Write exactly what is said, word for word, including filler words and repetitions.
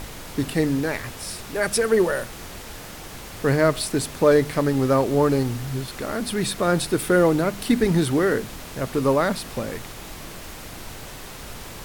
became gnats. Gnats everywhere. Perhaps this plague coming without warning is God's response to Pharaoh not keeping his word after the last plague.